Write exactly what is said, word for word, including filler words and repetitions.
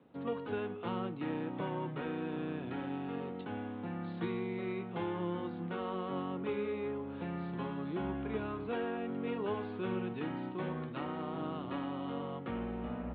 Tvo chcem a nie obeť, si oznámil svoju priazeň, milosrdenstvo k nám.